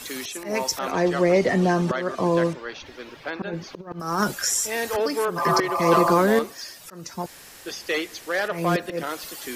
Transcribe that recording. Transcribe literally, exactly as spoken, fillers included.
fact, I read a number of, of remarks and over a period of ago months, from Tom. The states ratified the Constitution.